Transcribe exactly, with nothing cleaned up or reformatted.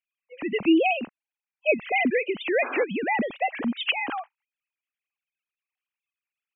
For the V A, Ed Fabric is director of Humana Veterans Channel.